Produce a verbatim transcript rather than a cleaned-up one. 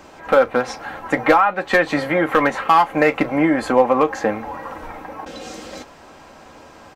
purpose, to guard the church's view from his half-naked muse who overlooks him.